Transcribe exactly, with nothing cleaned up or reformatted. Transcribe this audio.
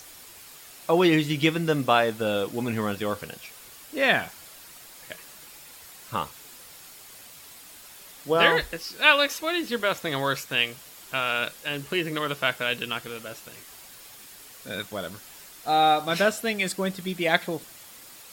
Oh, wait, is he given them by the woman who runs the orphanage? Yeah. Okay. Huh. Well, it's, Alex, what is your best thing and worst thing? Uh, and please ignore the fact that I did not get the best thing. Uh, whatever. Uh, my best thing is going to be the actual